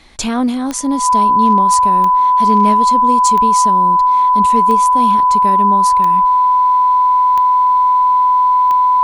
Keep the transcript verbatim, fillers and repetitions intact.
townhouse and estate near Moscow had inevitably to be sold, and for this they had to go to Moscow.